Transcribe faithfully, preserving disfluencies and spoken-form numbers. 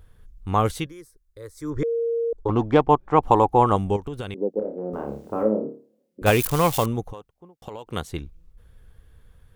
Mercedes SUV. অনুজ্ঞাপত্ৰ ফলকৰ নম্বৰটো জানিব পৰা হোৱা নাই কাৰণ গাড়ীখনৰ সন্মুখত কোনো ফলক নাছিল।